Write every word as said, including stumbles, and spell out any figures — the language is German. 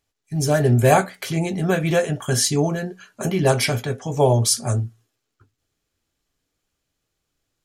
In seinem Werk klingen immer wieder Impressionen an die Landschaft der Provence an.